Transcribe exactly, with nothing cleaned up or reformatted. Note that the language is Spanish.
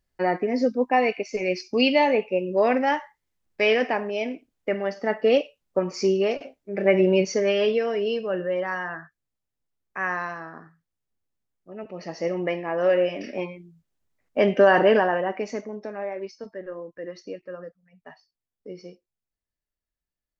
tiene su época de que se descuida, de que engorda, pero también demuestra que consigue redimirse de ello y volver a, a, bueno, pues a ser un vengador en, en, en toda regla. La verdad que ese punto no lo había visto, pero, pero es cierto lo que comentas. Sí, sí.